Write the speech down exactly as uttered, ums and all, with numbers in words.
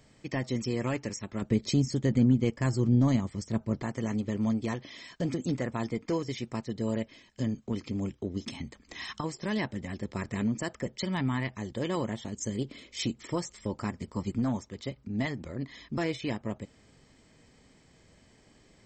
Agenției Reuters, aproape cinci sute de mii de cazuri noi au fost raportate la nivel mondial într-un interval de douăzeci și patru de ore în ultimul weekend. Australia, pe de altă parte, a anunțat că cel mai mare, al doilea oraș al țării și fost focar de covid nouăsprezece, Melbourne, va ieși aproape